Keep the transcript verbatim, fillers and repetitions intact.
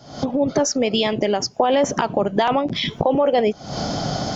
juntas mediante las cuales acordaban cómo organizar